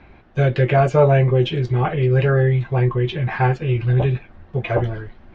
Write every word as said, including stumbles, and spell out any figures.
The Dagaza language is not a literary language and has a limited vocabulary.